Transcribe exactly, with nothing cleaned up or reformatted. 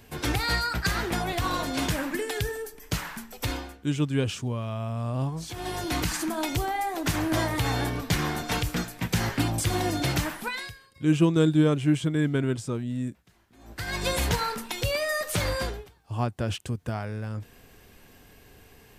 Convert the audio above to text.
Le jour du hachoir. Le journal de Hergé Chenet, Emmanuel Servi. Ratage total.